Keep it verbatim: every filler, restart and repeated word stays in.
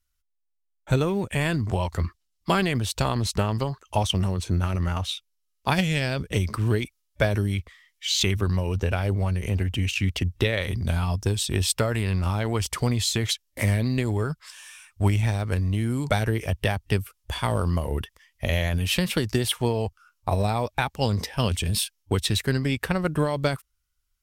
Hello and welcome. My name is Thomas Domville, also known as Anonymouse. I have a great battery saver mode that I want to introduce you today. Now, this is starting in i O S twenty-six and newer. We have a new battery adaptive power mode, and essentially this will allow Apple Intelligence, which is going to be kind of a drawback